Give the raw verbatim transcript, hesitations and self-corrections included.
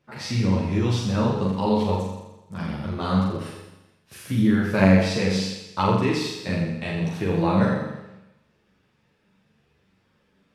zie je al heel snel dat alles wat nou ja, een maand of vier, vijf, zes oud is en, en nog veel langer,